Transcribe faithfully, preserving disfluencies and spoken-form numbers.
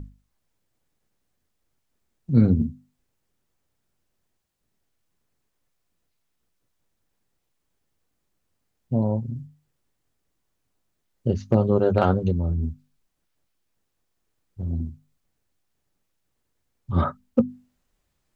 음, 어, 에스파 노래를 아는 게 많이, 음, 아,